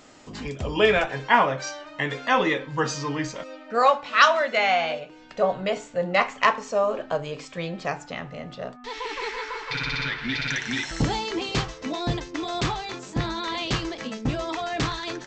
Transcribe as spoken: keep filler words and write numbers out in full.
between Elena and Alex, and Elliot versus Elisa. Girl Power Day! Don't miss the next episode of the Extreme Chess Championship. Technique, technique.